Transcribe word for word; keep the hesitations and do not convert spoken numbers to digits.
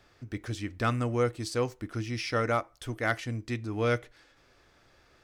because you've done the work yourself, because you showed up, took action, did the work.